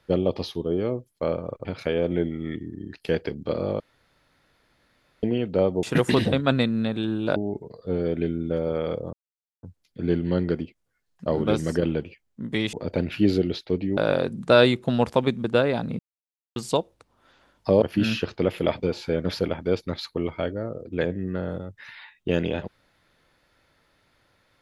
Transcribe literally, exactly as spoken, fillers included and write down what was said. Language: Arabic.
مجلة تصويرية، فخيال الكاتب بقى يعني ده يشرفوا دايما ان ال... بقوله آه، لل للمانجا دي أو بس للمجلة دي، بيش... تنفيذ الاستوديو. ده يكون مرتبط بده يعني بالظبط. اه مم. مفيش اختلاف في الأحداث، هي نفس الأحداث نفس كل حاجة، لأن آه، يعني